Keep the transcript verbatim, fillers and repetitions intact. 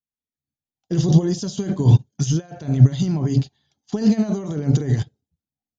El futbolista sueco Zlatan Ibrahimović fue el ganador de la entrega.